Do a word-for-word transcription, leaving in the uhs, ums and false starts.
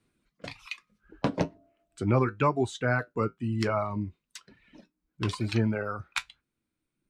It's another double stack, but the um, this is in there